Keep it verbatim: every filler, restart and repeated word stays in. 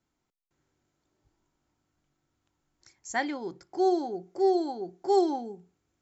салют ку ку ку